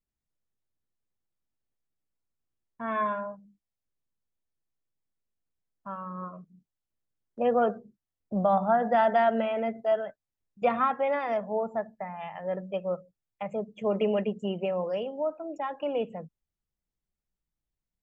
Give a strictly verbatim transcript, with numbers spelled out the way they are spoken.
हाँ हाँ। देखो, बहुत ज्यादा मेहनत कर, जहाँ पे ना हो सकता है, अगर देखो ऐसे छोटी मोटी चीजें हो गई वो तुम जाके ले सकते